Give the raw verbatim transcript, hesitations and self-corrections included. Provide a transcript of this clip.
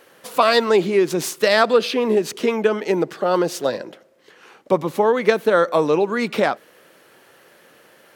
Finally, he is establishing his kingdom in the promised land. But before we get there, a little recap.